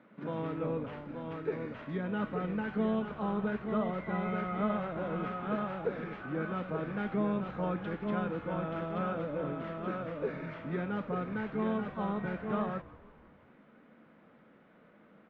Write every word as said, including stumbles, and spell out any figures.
مالو یه نفر نگفت آبت دادن، یه نفر نگفت خاکت کردن، یه نفر نگفت آبت دادن.